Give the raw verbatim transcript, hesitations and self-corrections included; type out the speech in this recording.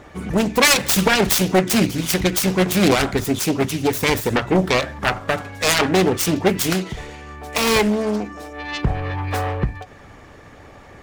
Win tre ci dà il cinque G, ti dice che è cinque G, anche se il cinque G di F F, ma comunque è, è almeno cinque G. E,